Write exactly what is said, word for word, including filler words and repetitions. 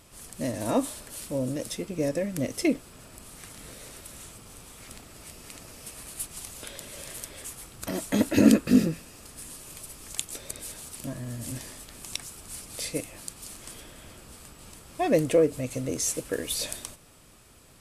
Now we'll knit two together and knit two. One, two. I've enjoyed making these slippers.